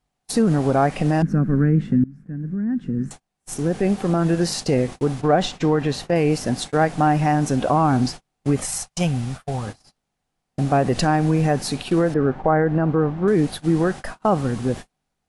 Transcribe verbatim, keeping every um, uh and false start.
Sooner would I commence operations than the branches, slipping from under the stick, would brush George's face and strike my hands and arms with stinging force. And by the time we had secured the required number of roots, we were covered with